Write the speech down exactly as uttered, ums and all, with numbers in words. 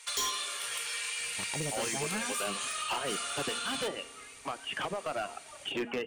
ありがとうございます。はい。さて、なぜ、まあ、近場から中継